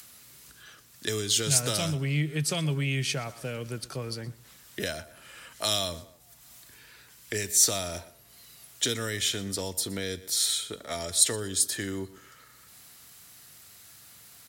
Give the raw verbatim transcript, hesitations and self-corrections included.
It was just no, it's uh, on the Wii U. It's on the Wii U shop though. That's closing. Yeah, uh, it's uh, Generations Ultimate, uh, Stories two.